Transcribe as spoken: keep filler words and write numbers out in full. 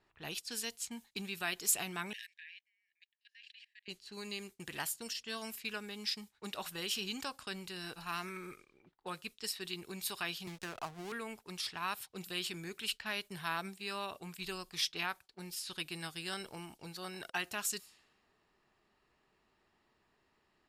gleichzusetzen. Inwieweit ist ein Mangel an beiden ursächlich für die zunehmenden Belastungsstörungen vieler Menschen? Und auch welche Hintergründe haben oder gibt es für die unzureichende Erholung und Schlaf? Und welche Möglichkeiten haben wir, um wieder gestärkt uns zu regenerieren, um unseren Alltagssituationen